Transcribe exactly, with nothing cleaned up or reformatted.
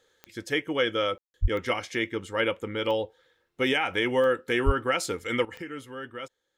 to take away the, you know, Josh Jacobs right up the middle. But yeah, they were they were aggressive, and the Raiders were aggressive.